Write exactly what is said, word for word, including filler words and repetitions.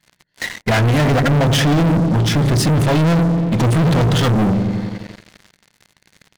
يعني ايه يا جدعان ماتشين ماتشين في السيمي فاينل يكون فيهم تلتاشر جول؟